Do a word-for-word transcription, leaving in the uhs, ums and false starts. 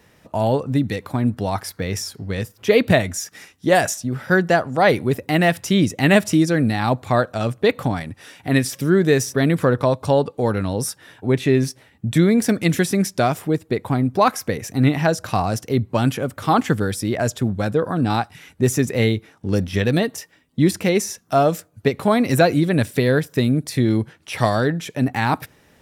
all the Bitcoin block space with JPEGs. Yes, you heard that right, with N F Ts. N F Ts are now part of Bitcoin. And it's through this brand new protocol called Ordinals, which is doing some interesting stuff with Bitcoin block space. And it has caused a bunch of controversy as to whether or not this is a legitimate use case of Bitcoin. Is that even a fair thing to charge an app